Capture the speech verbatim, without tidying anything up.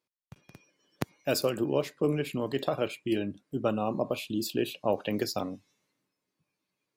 Er sollte ursprünglich nur Gitarre spielen, übernahm aber schließlich auch den Gesang.